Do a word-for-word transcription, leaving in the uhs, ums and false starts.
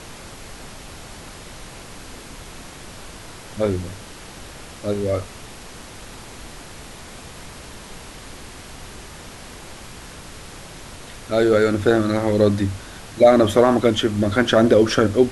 أيوه، أيوه. ايوه ايوه انا فاهم انا الحوارات دي. لا انا بصراحه ما كانش ما كانش عندي اوبشن